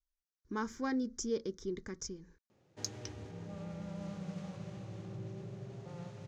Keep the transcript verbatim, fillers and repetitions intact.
Mafua nitie e kind katin.